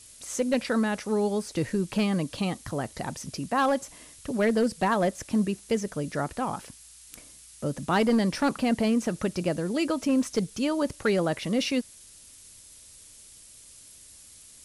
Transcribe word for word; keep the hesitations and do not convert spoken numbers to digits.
signature match rules to who can and can't collect absentee ballots to where those ballots can be physically dropped off. Both the Biden and Trump campaigns have put together legal teams to deal with pre-election issues.